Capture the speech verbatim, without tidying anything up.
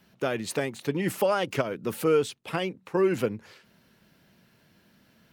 Date is thanks to new Fire Coat, the first paint-proven